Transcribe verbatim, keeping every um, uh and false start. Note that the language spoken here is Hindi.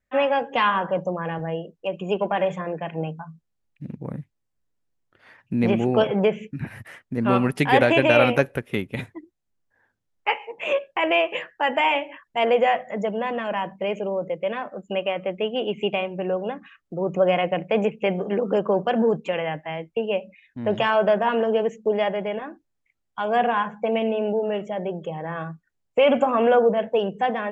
करने का क्या हक है तुम्हारा भाई, या किसी को परेशान करने का? वो है, नींबू। जिसको जिस नींबू हाँ मिर्ची गिरा के डराने अरे तक तक ठीक है। अरे पता है, पहले जब जब ना नवरात्रे शुरू होते थे ना, उसमें कहते थे कि इसी टाइम पे लोग ना भूत वगैरह करते हैं, जिससे लोगों के ऊपर भूत चढ़ जाता है, ठीक है। तो हम्म। क्या होता था, हम लोग जब स्कूल जाते थे ना, अगर रास्ते में नींबू मिर्चा दिख गया ना, फिर तो हम लोग उधर से ऐसा जान